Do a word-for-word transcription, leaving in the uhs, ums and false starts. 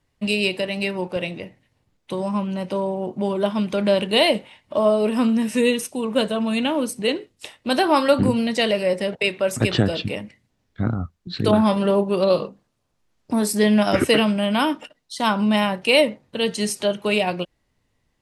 ये करेंगे वो करेंगे। तो हमने तो बोला, हम तो डर गए। और हमने फिर स्कूल खत्म हुई ना उस दिन, मतलब हम लोग हम्म। घूमने चले गए थे पेपर स्किप अच्छा अच्छा। करके। हाँ सही तो बात। हम लोग अ, उस दिन अ, फिर हमने ना शाम में आके रजिस्टर को ही आग